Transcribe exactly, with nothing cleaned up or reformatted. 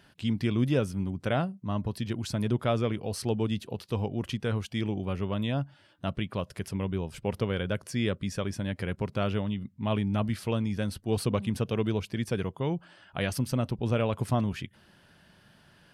Kým tí ľudia zvnútra, mám pocit, že už sa nedokázali oslobodiť od toho určitého štýlu uvažovania. Napríklad, keď som robil v športovej redakcii a písali sa nejaké reportáže, oni mali nabiflený ten spôsob, akým sa to robilo štyridsať rokov a ja som sa na to pozeral ako fanúšik.